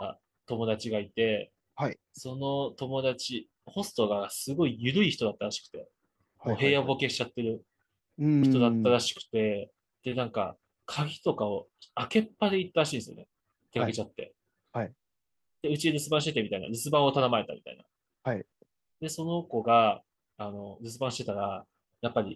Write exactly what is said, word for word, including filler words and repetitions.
友達がいて、はい、その友達、ホストがすごい緩い人だったらしくて、もう部屋ボケしちゃってる人だったらしくて、で、なんか、鍵とかを開けっぱで行ったらしいんですよね。手掛けちゃって。はい。はい、で、うちで留守番しててみたいな、留守番を頼まれたみたいな。はい。で、その子が、あの、留守番してたら、やっぱり